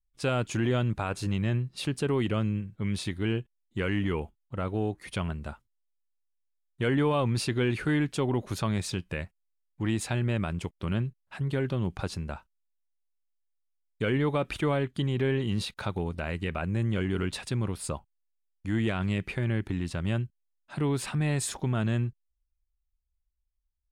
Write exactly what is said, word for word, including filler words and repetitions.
학자 줄리안 바지니는 실제로 이런 음식을 연료라고 규정한다. 연료와 음식을 효율적으로 구성했을 때 우리 삶의 만족도는 한결 더 높아진다. 연료가 필요할 끼니를 인식하고 나에게 맞는 연료를 찾음으로써 유양의 표현을 빌리자면 하루 삼 회 수금하는